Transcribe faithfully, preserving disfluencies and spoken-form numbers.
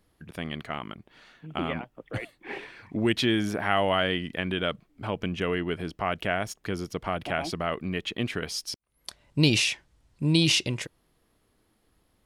thing in common. Um, yeah, that's right. Which is how I ended up helping Joey with his podcast, because it's a podcast uh-huh. about niche interests. Niche. Niche interest.